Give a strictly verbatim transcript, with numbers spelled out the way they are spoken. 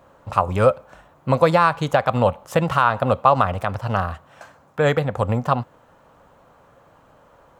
เขาเยอะมันก็ยากที่จะกำหนดเส้นทางกำหนดเป้าหมายในการพัฒนาเลยเป็นเหตุผลนึงท